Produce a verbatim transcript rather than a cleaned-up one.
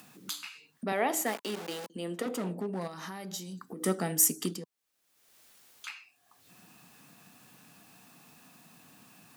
Barasa Idi ni mtoto mkubwa wa Haji kutoka msikiti